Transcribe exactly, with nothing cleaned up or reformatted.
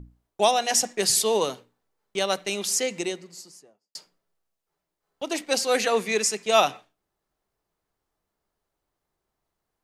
cola nessa pessoa e ela tem o segredo do sucesso. Quantas pessoas já ouviram isso aqui, ó?